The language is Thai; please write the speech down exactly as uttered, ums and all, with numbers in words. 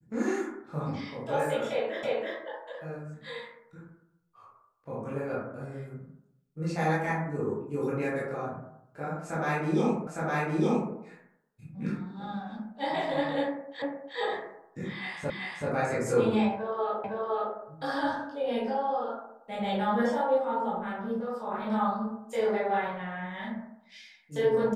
ผมก็ตัวเลยแบบ ซีเคร็ตเออผมก็เลยแบบเออไม่ใช้ละกันอยู่อยู่คนเดียวไปก่อนก็สบายดีสบายดีอืม สสบายเสียงสูงยังไงก็เออยังไงก็ไหนๆน้องก็ชอบมีความสัมพันธ์พี่ก็ขอให้น้องเจอไวๆนะเจอคน